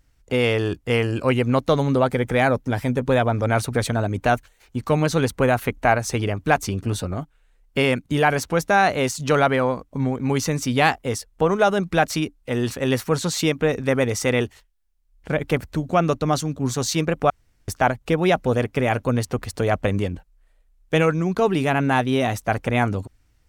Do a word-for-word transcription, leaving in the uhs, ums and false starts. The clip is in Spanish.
el, el, oye, no todo el mundo va a querer crear o la gente puede abandonar su creación a la mitad y cómo eso les puede afectar a seguir en Platzi incluso, ¿no? Eh, y la respuesta es, yo la veo muy, muy sencilla, es, por un lado en Platzi, el, el esfuerzo siempre debe de ser el que tú cuando tomas un curso siempre puedas estar, ¿qué voy a poder crear con esto que estoy aprendiendo? Pero nunca obligar a nadie a estar creando.